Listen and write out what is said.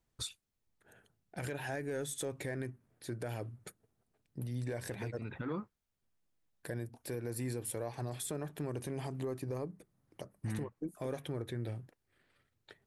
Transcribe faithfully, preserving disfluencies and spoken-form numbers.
اخر حاجه يا اسطى كانت دهب. دي اللي اخر اللي هي حاجه. كانت حلوة. كانت لذيذه بصراحه، انا اصلا رحت مرتين لحد دلوقتي دهب. لا رحت امم. مرتين او رحت مرتين دهب.